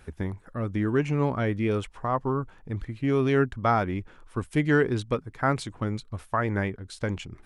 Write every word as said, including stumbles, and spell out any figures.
I think, are the original ideas proper and peculiar to body, for figure is but the consequence of finite extension.